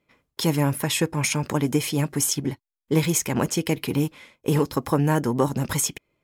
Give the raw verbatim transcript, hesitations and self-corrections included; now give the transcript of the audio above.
qui avait un fâcheux penchant pour les défis impossibles, les risques à moitié calculés et autres promenades au bord d'un précipice.